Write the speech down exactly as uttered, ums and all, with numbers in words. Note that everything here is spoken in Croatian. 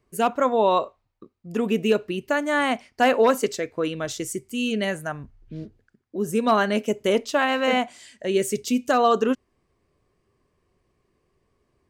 Zapravo, drugi dio pitanja je taj osjećaj koji imaš. Jesi ti, ne znam, uzimala neke tečajeve, jesi čitala o društvu